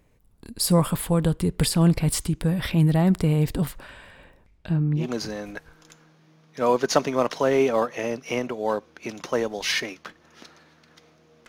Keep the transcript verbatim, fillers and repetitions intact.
zorg ervoor dat dit persoonlijkheidstype geen ruimte heeft. Of um, ja. As in, you know, if it's something you want to play or and, and or in playable shape.